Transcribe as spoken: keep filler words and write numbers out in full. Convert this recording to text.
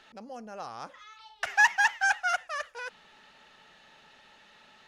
น้ำมนต์น่ะเหรอ